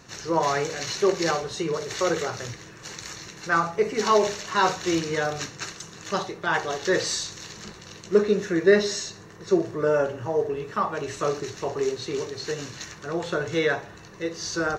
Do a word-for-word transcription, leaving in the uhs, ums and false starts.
dry and still be able to see what you're photographing. Now, if you hold, have the um, plastic bag like this, looking through this, it's all blurred and horrible. You can't really focus properly and see what you're seeing. And also here, it's uh,